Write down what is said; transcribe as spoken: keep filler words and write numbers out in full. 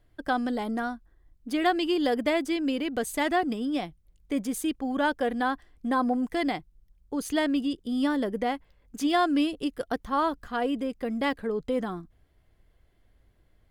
में इक नमां कम्म लैन्ना आं जेह्ड़ा मिगी लगदा ऐ जे मेरे बस्सै दा नेईं ऐ ते जिस्सी पूरा करना नामुमकन ऐ, उसलै मिगी इ'यां लगदा ऐ जि'यां में इक अथाह् खाई दे कंढै खड़ोते दा आं।